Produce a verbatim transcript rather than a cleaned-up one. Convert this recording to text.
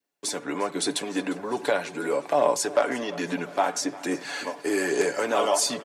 Simplement que c'est une idée de blocage de leur part. C'est pas une idée de ne pas accepter euh, un article.